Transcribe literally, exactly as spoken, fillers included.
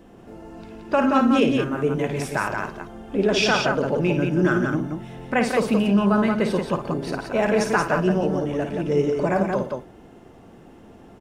Tornò a Vienna, ma venne arrestata. Rilasciata dopo meno di un anno, presto finì nuovamente sotto accusa e arrestata di nuovo nell'aprile del quarantotto.